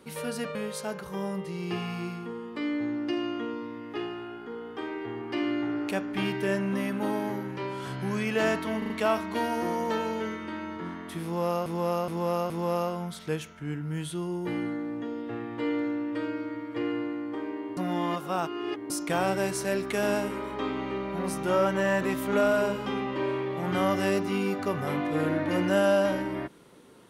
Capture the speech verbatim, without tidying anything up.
il faisait plus agrandir. Capitaine Nemo, où il est ton cargo? Tu vois, vois, vois, vois, on se lèche plus le museau. On va se caresser le cœur, on se donnait des fleurs, on aurait dit comme un peu le bonheur.